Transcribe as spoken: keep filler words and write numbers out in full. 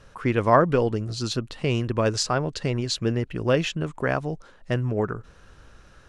Concrete of our buildings is obtained by the simultaneous manipulation of gravel and mortar.